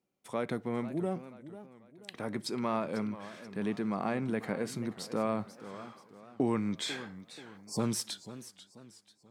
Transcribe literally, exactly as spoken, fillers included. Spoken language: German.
Freitag bei meinem Bruder. Da gibt es immer, ähm, der lädt immer ein, lecker Essen gibt es da. Und sonst